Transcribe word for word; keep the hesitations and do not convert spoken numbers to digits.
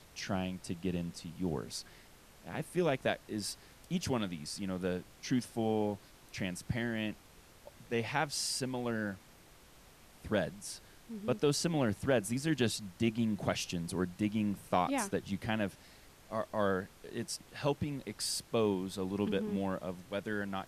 trying to get into yours. I feel like that is each one of these, you know, the truthful, transparent, they have similar threads. Mm-hmm. But those similar threads, these are just digging questions or digging thoughts yeah. that you kind of are, are, it's helping expose a little mm-hmm. bit more of whether or not